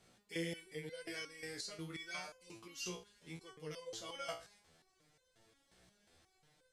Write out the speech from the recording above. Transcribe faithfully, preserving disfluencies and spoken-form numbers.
en, en el área de salubridad. Incluso incorporamos ahora